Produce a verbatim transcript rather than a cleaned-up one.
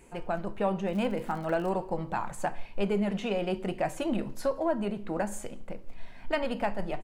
quando pioggia e neve fanno la loro comparsa ed energia elettrica a singhiozzo o addirittura assente. La nevicata di